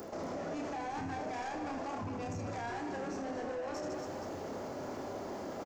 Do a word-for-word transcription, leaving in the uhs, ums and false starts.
kita akan mengkombinasikan terus menerus